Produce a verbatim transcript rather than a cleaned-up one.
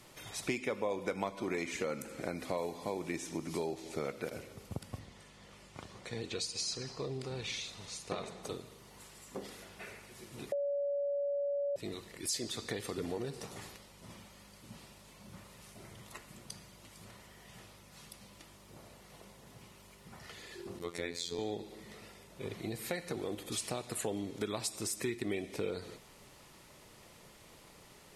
speak about the maturation and how, how this would go further. Okay, just a second. I shall start. Uh, I think it seems okay for the moment. Okay, so uh, in effect I wanted to start from the last statement uh,